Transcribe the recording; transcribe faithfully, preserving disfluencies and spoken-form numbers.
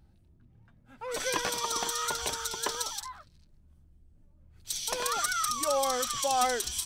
Your fart